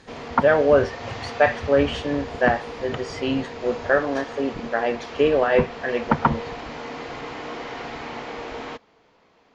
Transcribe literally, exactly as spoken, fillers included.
There was speculation that the deceased would permanently drive J-Live underground.